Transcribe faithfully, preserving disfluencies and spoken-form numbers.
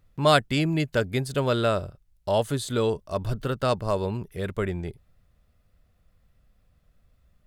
మా టీంని తగ్గించటం వల్ల ఆఫీసులో అభద్రతా భావం ఏర్పడింది.